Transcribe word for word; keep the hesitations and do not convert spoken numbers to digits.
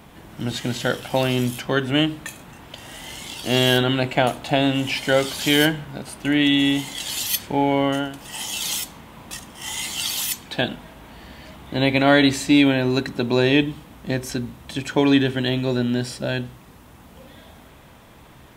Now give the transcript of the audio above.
I'm just going to start pulling towards me. And I'm going to count ten strokes here. That's three, four, ten. And I can already see when I look at the blade, it's a totally different angle than this side.